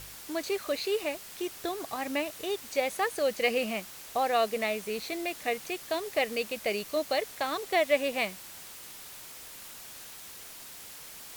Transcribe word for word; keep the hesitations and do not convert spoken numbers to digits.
मुझे खुशी है कि तुम और मैं एक जैसा सोच रहे हैं और ऑर्गेनाइजेशन में खर्चे कम करने के तरीकों पर काम कर रहे हैं।